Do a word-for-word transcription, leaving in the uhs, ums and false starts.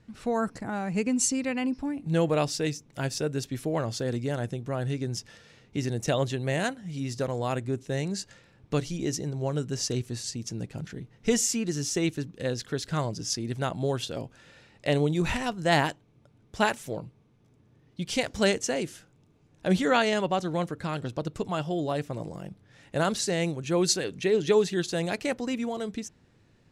for uh, Higgins' seat at any point? No, but I'll say, I've said this before and I'll say it again. I think Brian Higgins, he's an intelligent man. He's done a lot of good things, but he is in one of the safest seats in the country. His seat is as safe as, as Chris Collins' seat, if not more so. And when you have that platform, you can't play it safe. I mean, here I am about to run for Congress, about to put my whole life on the line. And I'm saying, well, Joe's, Joe's here saying, I can't believe you want to impeach.